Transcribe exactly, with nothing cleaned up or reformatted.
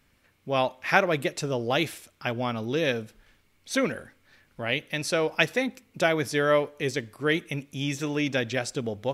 well, how do I get to the life I want to live sooner, right? And so I think Die with Zero is a great and easily digestible book